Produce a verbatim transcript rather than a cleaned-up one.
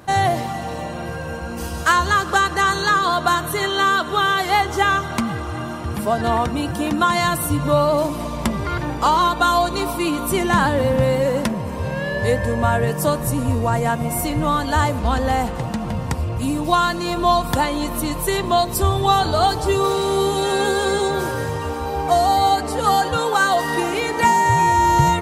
Alágbádá ńlá ọba tí ńlá bọ́ ayé já. Fọ̀nà mi kí n máa yá sígbó. Ọba onífìtílà rere. Èdùmàrè tó ti wáyà mi sínú ọlá ìmọ́lẹ̀. Ìwọ ni mo fẹ̀yìntì tí mo tún wò lójú. Ojú Olúwa ò kì í